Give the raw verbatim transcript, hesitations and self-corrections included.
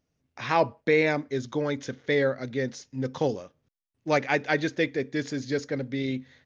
how Bam is going to fare against Nikola. Like, I, I just think that this is just going to be